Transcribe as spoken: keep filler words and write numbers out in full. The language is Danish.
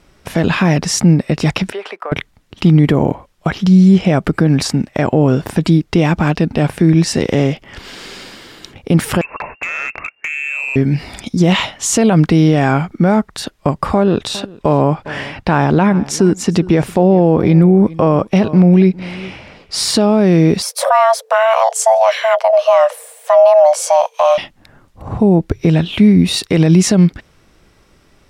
fald har jeg det sådan, at jeg kan virkelig godt lide nytår, og lige her begyndelsen af året, fordi det er bare den der følelse af en fred. Øh, ja, selvom det er mørkt og koldt, og der er lang tid til det bliver forår endnu, og alt muligt, så, øh, så tror jeg også bare altid, at jeg har den her fornemmelse af håb eller lys, eller ligesom